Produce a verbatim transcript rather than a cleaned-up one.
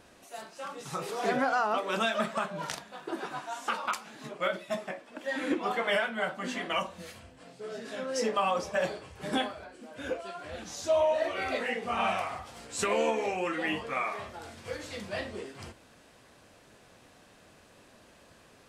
Look at my hand. Look at my hand where I push him out. See Mark's head. Soul Reaper! Soul Reaper! Who's in bed with?